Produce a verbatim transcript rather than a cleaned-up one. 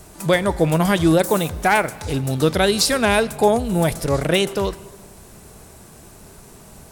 Bueno, ¿cómo nos ayuda a conectar el mundo tradicional con nuestro reto